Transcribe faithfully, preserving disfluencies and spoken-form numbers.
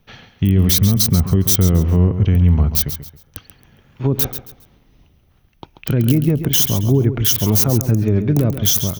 и восемнадцать находится в реанимации. Вот. Трагедия пришла, горе пришло, на самом-то деле беда пришла.